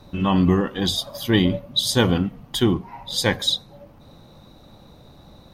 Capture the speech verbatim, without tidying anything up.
The number is three seven two six.